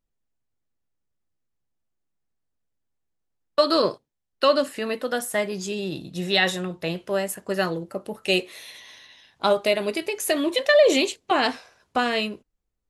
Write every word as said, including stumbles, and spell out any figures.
Todo, todo filme, toda série de, de viagem no tempo é essa coisa louca, porque altera muito e tem que ser muito inteligente pra, pra